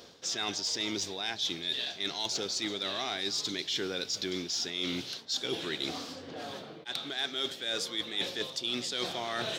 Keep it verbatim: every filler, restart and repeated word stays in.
sounds the same as the last unit, and also see with our eyes to make sure that it's doing the same scope reading. At, at MoogFest, we've made fifteen so far.